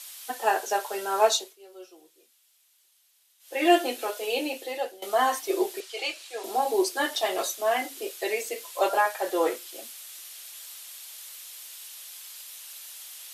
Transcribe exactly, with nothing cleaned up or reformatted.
za kojima vaše tijelo žudi. Prirodni proteini i prirodne masti u pikiritiju mogu značajno smanjiti rizik od raka dojke.